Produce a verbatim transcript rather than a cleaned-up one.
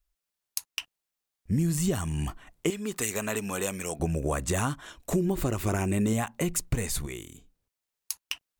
Museum emita igana rimwe rĩa mĩrongo mũgwanja kuma barabara nene ya Expressway.